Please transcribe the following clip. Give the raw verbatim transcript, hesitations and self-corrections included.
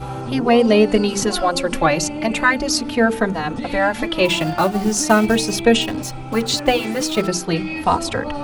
He waylaid the nieces once or twice and tried to secure from them a verification of his somber suspicions, which they mischievously fostered.